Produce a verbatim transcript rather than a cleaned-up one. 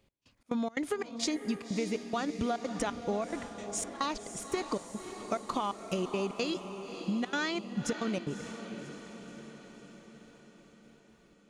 For more information, you can visit one blood dot org slash sickle or call eight eight eight, nine, donate.